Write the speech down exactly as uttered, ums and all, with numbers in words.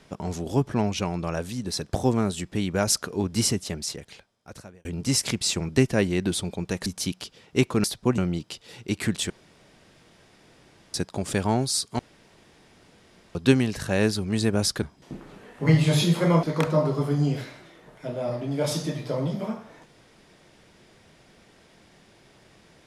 en vous replongeant dans la vie de cette province du Pays Basque au dix-septième siècle, à travers une description détaillée de son contexte politique, économique et culturel. Cette conférence en deux mille treize au Musée Basque. Oui, je suis vraiment très content de revenir à l'Université du Temps Libre.